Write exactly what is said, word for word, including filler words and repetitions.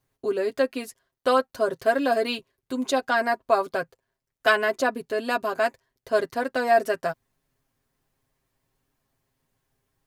उलयतकीच तो थरथर लहरी तुमच्या कानाक पावतात, कानाच्या भितरल्या भागांत थरथर तयार जाता.